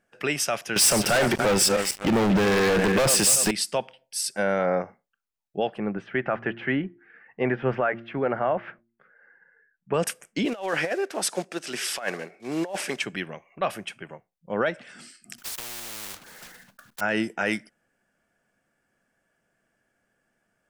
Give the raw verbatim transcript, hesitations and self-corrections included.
place after some time because uh, you know the the buses they stopped uh, walking on the street after three, and it was like two and a half. But in our head, it was completely fine, man. Nothing to be wrong. Nothing to be wrong. All right. I I.